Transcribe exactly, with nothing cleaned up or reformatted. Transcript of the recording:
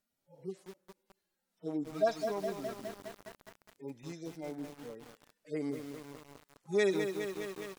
So we bless you over there. In Jesus' name we pray. Amen.